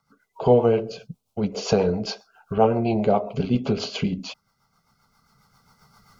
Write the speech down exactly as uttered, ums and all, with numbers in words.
covered with sand, running up the little street.